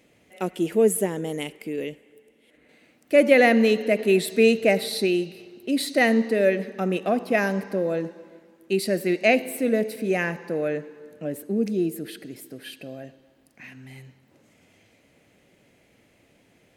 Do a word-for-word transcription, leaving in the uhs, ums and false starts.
aki hozzá menekül. Kegyelem néktek és békesség Istentől, a mi atyánktól, és az ő egyszülött fiától, az Úr Jézus Krisztustól. Amen.